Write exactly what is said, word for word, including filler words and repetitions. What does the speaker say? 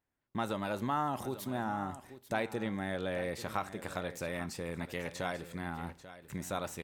מה זה אומר? אז מה חוץ מהטייטלים האלה שכחתי ככה לציין שנכיר את שי לפני הכניסה לשיחה?